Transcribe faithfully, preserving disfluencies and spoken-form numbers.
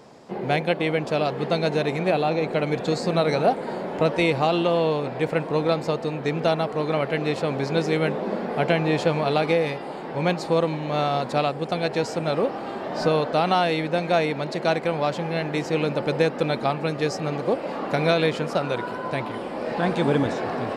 Banquet event చాలా అద్భుతంగా జరిగింది. అలాగే ఇక్కడ మీరు చూస్తున్నారు కదా, ప్రతి హాల్లో డిఫరెంట్ ప్రోగ్రామ్స్ అవుతుంది. దిమ్తానా ప్రోగ్రామ్ అటెండ్ చేసాం, బిజినెస్ ఈవెంట్ అటెండ్ చేసాం, అలాగే ఉమెన్స్ ఫోరం చాలా అద్భుతంగా చేస్తున్నారు. సో తానా ఈ విధంగా ఈ మంచి కార్యక్రమం వాషింగ్టన్ డీసీలో ఇంత పెద్ద ఎత్తున కాన్ఫరెన్స్ చేస్తున్నందుకు కంగ్రాచులేషన్స్ అందరికీ. Thank you thank you very much.